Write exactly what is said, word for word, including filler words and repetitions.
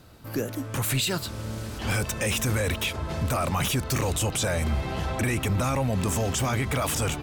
Good. Proficiat. Het echte werk. Daar mag je trots op zijn. Reken daarom op de Volkswagen Crafter.